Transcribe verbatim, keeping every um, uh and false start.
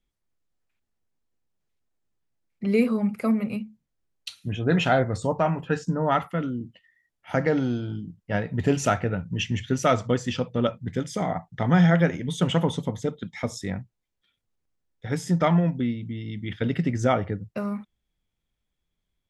ليه هو متكون من ايه؟ مش ده، مش عارف، بس هو طعمه تحس ان هو عارفه الحاجه ال... يعني بتلسع كده، مش مش بتلسع سبايسي شطه، لا بتلسع طعمها حاجه ايه، بص أنا مش عارف اوصفها، بس هي بتتحس يعني، تحسي ان طعمه بي... بي... بيخليكي تجزعي كده. اه.